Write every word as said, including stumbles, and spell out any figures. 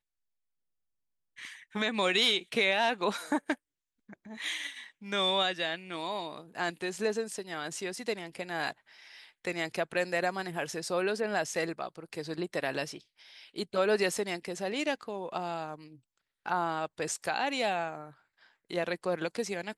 Me morí, ¿qué hago? No, allá no. Antes les enseñaban sí o sí tenían que nadar. Tenían que aprender a manejarse solos en la selva, porque eso es literal así. Y todos los días tenían que salir a, co- a, a pescar y a, y a recoger lo que se iban a